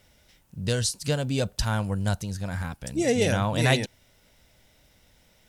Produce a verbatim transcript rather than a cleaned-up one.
there's gonna be a time where nothing's gonna happen. Yeah, yeah. You know, and yeah, I. Yeah.